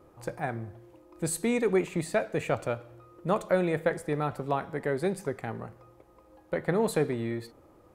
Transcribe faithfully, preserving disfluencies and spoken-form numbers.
to M. The speed at which you set the shutter not only affects the amount of light that goes into the camera, but can also be used